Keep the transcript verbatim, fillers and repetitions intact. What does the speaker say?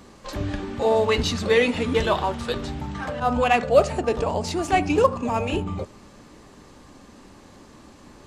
Or when she's wearing her yellow outfit. Um, when I bought her the doll, she was like, "Look, mommy."